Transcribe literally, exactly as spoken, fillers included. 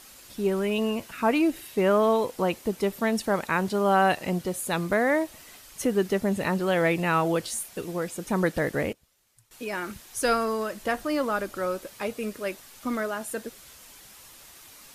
healing, how do you feel like the difference from Angela in December to the difference in Angela right now, which we're September third, right? Yeah. So definitely a lot of growth. I think like from our last episode,